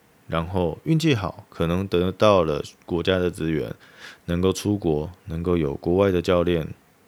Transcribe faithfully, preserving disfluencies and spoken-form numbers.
然后运气好，可能得到了国家的资源，能够出国，能够有国外的教练